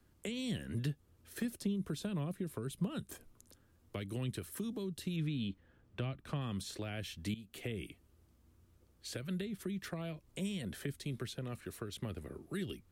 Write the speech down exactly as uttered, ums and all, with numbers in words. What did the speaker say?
and fifteen percent off your first month by going to FuboTV.com slash DK. Seven-day free trial and fifteen percent off your first month of a really